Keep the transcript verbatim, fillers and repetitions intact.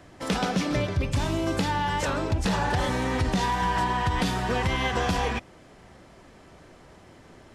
Oh, you make me tongue-tied, tongue-tied, tongue-tied, whenever you